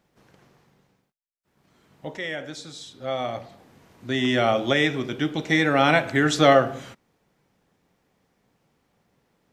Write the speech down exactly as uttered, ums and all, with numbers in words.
Okay, uh, this is uh, the uh, lathe with the duplicator on it. Here's our